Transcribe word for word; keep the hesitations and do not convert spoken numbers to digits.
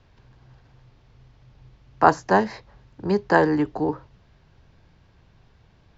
поставь металлику